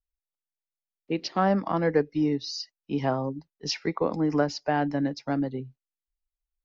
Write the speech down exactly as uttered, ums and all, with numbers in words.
A time-honoured abuse, he held, is frequently less bad than its remedy.